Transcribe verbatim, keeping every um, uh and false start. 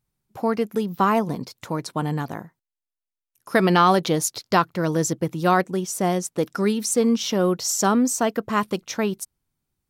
purportedly violent towards one another. Criminologist Doctor Elizabeth Yardley says that Grieveson showed some psychopathic traits